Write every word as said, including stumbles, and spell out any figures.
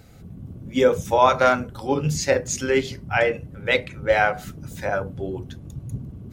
Wir fordern grundsätzlich ein Wegwerfverbot.